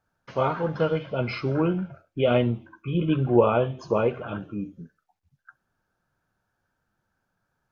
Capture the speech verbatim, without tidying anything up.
Sprachunterricht an Schulen, die einen bilingualen Zweig anbieten.